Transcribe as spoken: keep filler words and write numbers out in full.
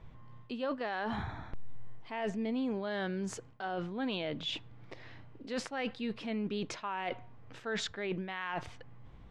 yoga has many limbs of lineage. Just like you can be taught first grade math